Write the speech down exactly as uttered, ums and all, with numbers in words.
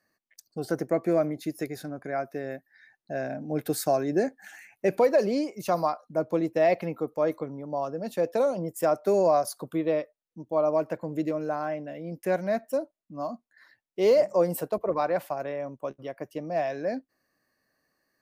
sono state proprio amicizie che sono create eh, molto solide, e poi da lì, diciamo, dal Politecnico e poi col mio modem, eccetera, ho iniziato a scoprire un po' alla volta con video online internet, no? E ho iniziato a provare a fare un po' di H T M L,